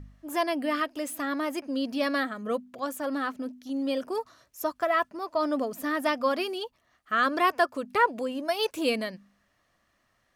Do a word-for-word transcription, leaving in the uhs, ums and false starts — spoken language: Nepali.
एकजना ग्राहकले सामाजिक मिडियामा हाम्रो पसलमा आफ्नो किनमेलको सकारात्मक अनुभव साझा गरे नि हाम्रा त खुट्टा भुइँमै थिएनन्।